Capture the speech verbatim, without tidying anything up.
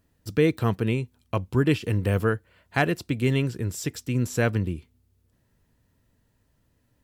Bay Company, a British endeavour, had its beginnings in sixteen seventy.